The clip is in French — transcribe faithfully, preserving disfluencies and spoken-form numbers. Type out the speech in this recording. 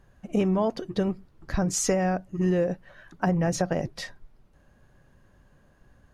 est morte d'un cancer le à Nazareth.